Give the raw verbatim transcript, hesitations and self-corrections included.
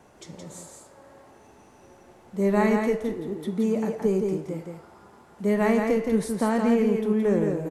They write to, to be updated. They write to study and to learn.